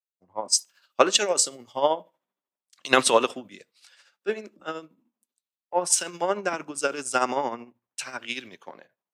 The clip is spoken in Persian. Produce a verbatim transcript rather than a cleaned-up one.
هاست. حالا چرا آسمون ها؟ اینم سوال خوبیه. ببین آسمان در گذر زمان تغییر میکنه.